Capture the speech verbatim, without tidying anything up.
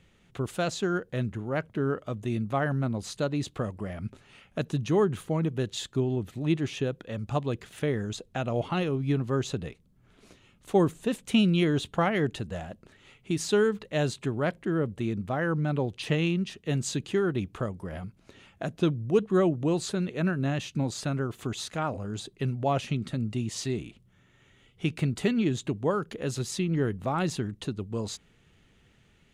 professor and director of the Environmental Studies program at the George Voinovich School of Leadership and Public Affairs at Ohio University. For fifteen years prior to that, he served as director of the Environmental Change and Security program at the Woodrow Wilson International Center for Scholars in Washington, D C He continues to work as a senior advisor to the Wilson